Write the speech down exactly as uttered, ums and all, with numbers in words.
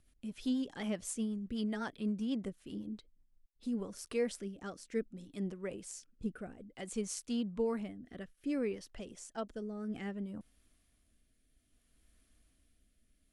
If he I have seen be not indeed the fiend, he will scarcely outstrip me in the race," he cried, as his steed bore him at a furious pace up the long avenue.